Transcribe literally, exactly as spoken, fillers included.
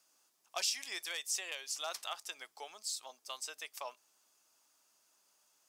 Als jullie het weten, serieus, laat het achter in de comments. Want dan zit ik van...